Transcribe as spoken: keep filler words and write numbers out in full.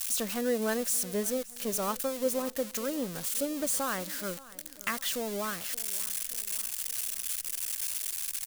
Mister Henry Lennox's visit, his offer, was like a dream, a thing beside her actual life.